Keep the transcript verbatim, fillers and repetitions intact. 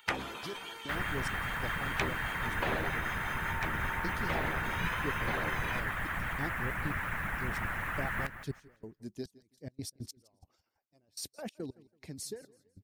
That was the hunter. I think you have to not what there's that much to show that this makes any sense at all. And especially considering